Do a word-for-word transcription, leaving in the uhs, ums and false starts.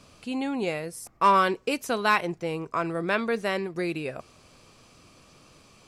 Nunez on It's a Latin Thing on Remember Then Radio.